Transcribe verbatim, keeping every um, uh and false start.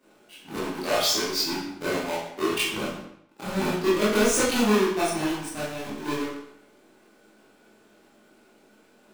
militar sesi olmak ölçüden. E penso che lui